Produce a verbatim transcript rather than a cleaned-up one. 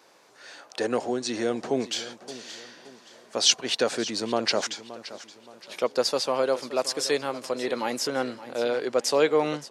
Dennoch holen sie hier einen Punkt. Was spricht da für diese Mannschaft? Ich glaube, das, was wir heute auf dem Platz gesehen haben, von jedem Einzelnen, äh, Überzeugung,